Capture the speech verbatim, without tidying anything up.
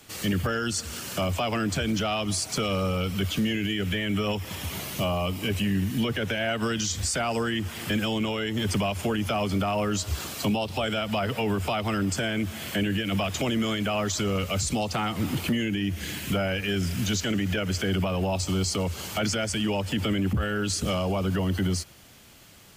In your prayers, uh, five hundred ten jobs to the community of Danville. Uh, if you look at the average salary in Illinois, it's about forty thousand dollars. So multiply that by over five hundred ten, and you're getting about twenty million dollars to a, a small town community that is just going to be devastated by the loss of this. So I just ask that you all keep them in your prayers uh, while they're going through this.